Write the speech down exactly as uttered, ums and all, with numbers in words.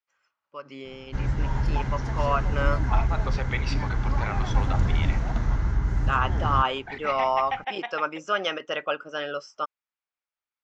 Po' di di snacchini, popcorn. Ah, tanto sai benissimo che porteranno solo da bere. Ah dai, però ho capito, ma bisogna mettere qualcosa nello sto